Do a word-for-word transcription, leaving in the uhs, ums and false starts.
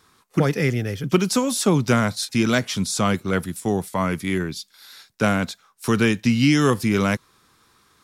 quite but, alienated. But it's also that the election cycle every four or five years, that for the, the year of the election,